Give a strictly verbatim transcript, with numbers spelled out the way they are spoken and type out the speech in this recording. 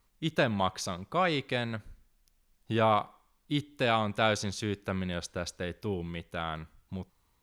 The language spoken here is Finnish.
itse maksan kaiken ja itseä on täysin syyttäminen, jos tästä ei tule mitään, mutta